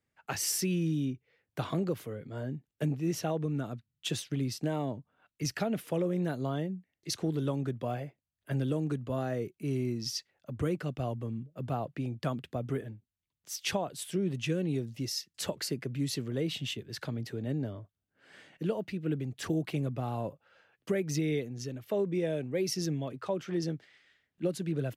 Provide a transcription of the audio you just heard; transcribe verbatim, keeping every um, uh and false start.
I see the hunger for it, man. And this album that I've just released now is kind of following that line. It's called The Long Goodbye. And The Long Goodbye is a breakup album about being dumped by Britain. It charts through the journey of this toxic, abusive relationship that's coming to an end now. A lot of people have been talking about Brexit and xenophobia and racism, multiculturalism. Lots of people have